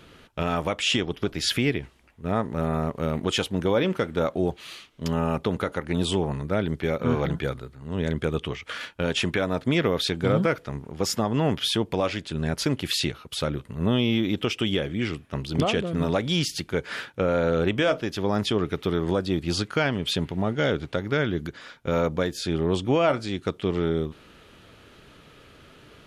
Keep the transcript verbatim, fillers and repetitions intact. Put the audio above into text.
вообще вот в этой сфере. Да, вот сейчас мы говорим, когда о, о том, как организована, да, Олимпиа... uh-huh. Олимпиада, ну и Олимпиада тоже, чемпионат мира во всех городах, uh-huh. там в основном все положительные оценки всех абсолютно. Ну и, и то, что я вижу, там замечательная да, да, да. логистика, ребята, эти волонтеры, которые владеют языками, всем помогают и так далее, бойцы Росгвардии, которые...